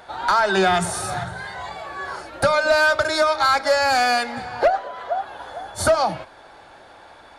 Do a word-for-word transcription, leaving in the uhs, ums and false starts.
alias Dolebrio again. So